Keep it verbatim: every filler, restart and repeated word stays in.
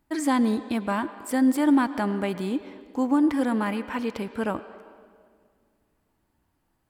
तिरजानी एबा जन्जीर मातम बायदि गुबुन धोरोमारि फालिथायफोराव